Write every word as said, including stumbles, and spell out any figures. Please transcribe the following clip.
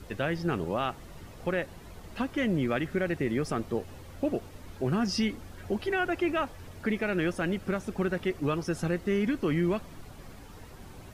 で大事なのは、これ、他県に割り振られている予算とほぼ同じ、沖縄だけが国からの予算にプラスこれだけ上乗せされているというわ